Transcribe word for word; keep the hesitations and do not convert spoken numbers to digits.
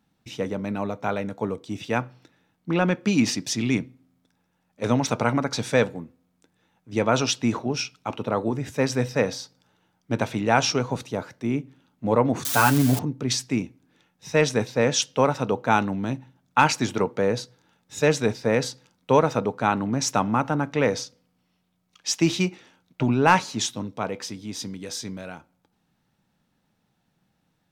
Για μένα όλα τα άλλα είναι κολοκύθια. Μιλάμε ποίηση ψηλή. Εδώ όμως τα πράγματα ξεφεύγουν. Διαβάζω στίχους από το τραγούδι «Θες δε θες». Με τα φιλιά σου έχω φτιαχτεί, μωρό μου φτάνει, μου έχουν πριστεί. Θες δε θες, τώρα θα το κάνουμε, ας τις ντροπές. Θες δε θες, τώρα θα το κάνουμε, σταμάτα να κλαις. Στίχοι τουλάχιστον παρεξηγήσιμοι για σήμερα.